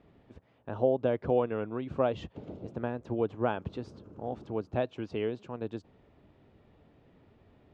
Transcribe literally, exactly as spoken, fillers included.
and hold their corner, and Refresh is the man towards ramp, just off towards Tetris here. He's trying to just